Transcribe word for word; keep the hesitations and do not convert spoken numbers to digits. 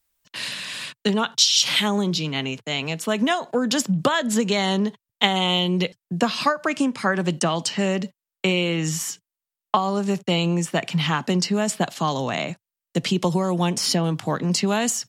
they're not challenging anything. It's like, no, we're just buds again. And the heartbreaking part of adulthood is all of the things that can happen to us that fall away. The people who are once so important to us